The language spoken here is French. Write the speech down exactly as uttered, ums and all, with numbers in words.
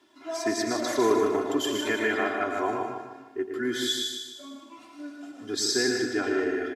Ces smartphones ont tous une caméra avant et plus de celle de derrière.